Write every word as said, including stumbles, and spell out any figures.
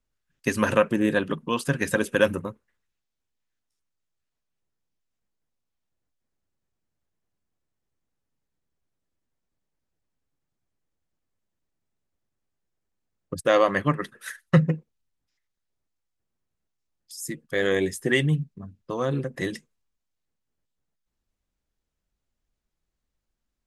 que es más rápido ir al blockbuster que estar esperando, ¿no? Pues estaba mejor, ¿verdad? Sí, pero el streaming mató a la tele.